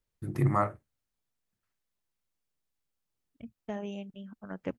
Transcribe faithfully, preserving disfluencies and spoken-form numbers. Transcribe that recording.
sentir mal. Está bien, hijo, no te